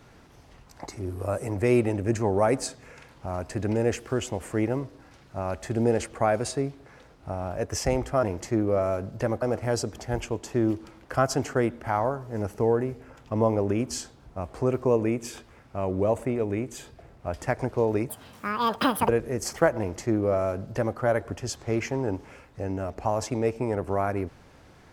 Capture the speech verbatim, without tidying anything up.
to uh, invade individual rights, uh, to diminish personal freedom, uh, to diminish privacy. Uh, at the same time, to uh, democracy has the potential to concentrate power and authority among elites, uh, political elites, uh, wealthy elites, uh, technical elites. Uh, but it, it's threatening to uh, democratic participation and, and uh, policy making in a variety of